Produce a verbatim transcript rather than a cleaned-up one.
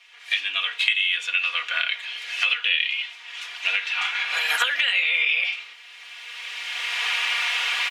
And another kitty is in another bag. Another day. Another time. Another day.